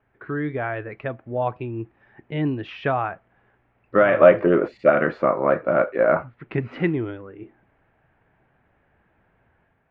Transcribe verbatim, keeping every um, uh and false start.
crew guy that kept walking in the shot. Right, um, like through the set or something like that, yeah. Continually.